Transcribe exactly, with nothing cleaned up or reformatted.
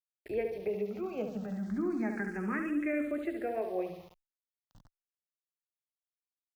Я тебя люблю, я тебя люблю, я когда маленькая хочет головой.